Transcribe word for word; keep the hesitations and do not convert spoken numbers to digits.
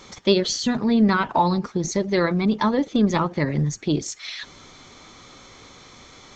They are certainly not all-inclusive. There are many other themes out there in this piece.